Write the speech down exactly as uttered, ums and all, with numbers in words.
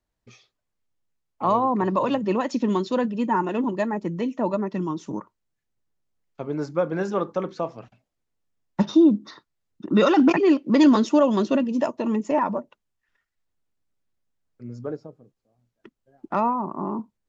اه، ما انا بقول لك دلوقتي في المنصوره الجديده عملوا لهم جامعه الدلتا وجامعه المنصوره. فبالنسبه بالنسبه للطالب سفر. اكيد. بيقول لك بين ال- بين المنصوره والمنصوره الجديده اكتر من ساعه برضه. بالنسبه لي سفر بصراحه. اه اه.